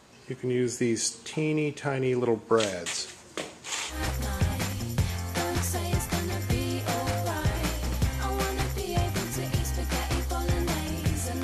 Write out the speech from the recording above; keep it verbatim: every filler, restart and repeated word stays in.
you can use these teeny tiny little brads.